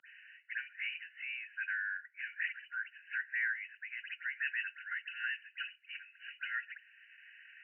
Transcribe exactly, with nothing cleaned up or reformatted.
you know, agencies that are, you know, experts in certain areas, begin to bring them in at the right time and just even start